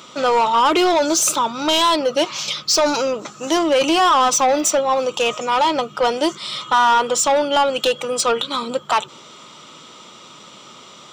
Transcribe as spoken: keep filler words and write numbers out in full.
அந்த ஆடியோ வந்து செம்மையாக இருந்தது. ஸோ இது வெளியே சவுண்ட்ஸ் எல்லாம் வந்து கேட்டனால எனக்கு வந்து அந்த சவுண்ட்லாம் வந்து கேட்குதுன்னு சொல்லிட்டு நான் வந்து கட்